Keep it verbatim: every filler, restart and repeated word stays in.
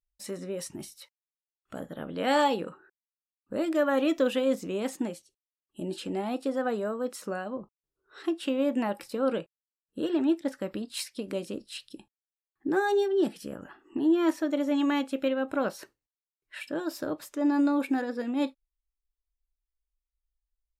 известность. Поздравляю! Вы, говорит, уже известность и начинаете завоевывать славу. Очевидно, актеры или микроскопические газетчики. Но не в них дело. Меня, сударь, занимает теперь вопрос. Что, собственно, нужно разуметь